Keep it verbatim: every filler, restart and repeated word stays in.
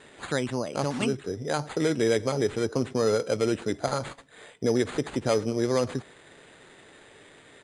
straight away, absolutely, don't we? Yeah, absolutely, like Malia said, it comes from our evolutionary past. You know, we have sixty thousand, we have around sixty